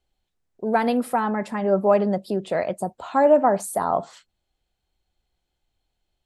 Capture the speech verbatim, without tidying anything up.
running from or trying to avoid in the future. It's a part of ourself